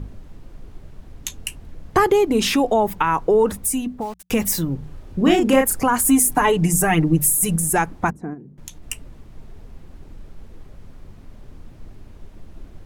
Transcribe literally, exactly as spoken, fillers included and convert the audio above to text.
Tade dey show off our old teapot kettle wey get classy style design with zigzag pattern.